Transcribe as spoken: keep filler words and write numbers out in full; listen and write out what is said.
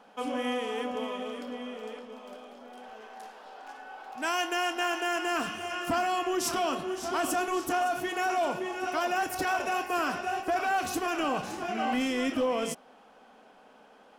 نه نه نه نه نه فراموش کن، اصلا اون طرفی نرو، غلط کردم من، ببخش منو. میدوز